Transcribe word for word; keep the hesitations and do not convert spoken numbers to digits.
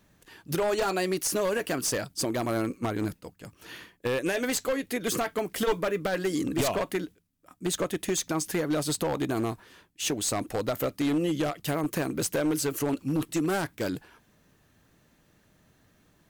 Dra gärna i mitt snöre kan jag säga, som gammal marionettdocka. Eh, nej men vi ska ju till, du snackar om klubbar i Berlin. Vi ja. ska till Vi ska till Tysklands trevligaste stad i denna tjosan-podd, därför att det är nya karantänbestämmelser från Mutimäkel.